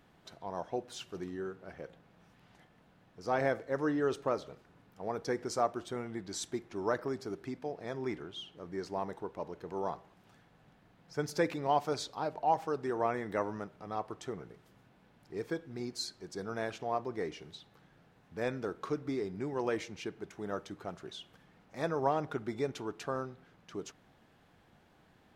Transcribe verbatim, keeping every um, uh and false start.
on our hopes for the year ahead. As I have every year as president, I want to take this opportunity to speak directly to the people and leaders of the Islamic Republic of Iran. Since taking office, I've offered the Iranian government an opportunity. If it meets its international obligations, then there could be a new relationship between our two countries, and Iran could begin to return to its